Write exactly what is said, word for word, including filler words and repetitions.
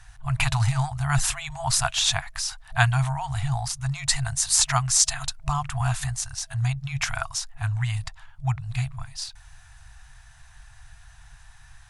On Kettle Hill there are three more such shacks, and over all the hills the new tenants have strung stout barbed wire fences and made new trails and reared wooden gateways.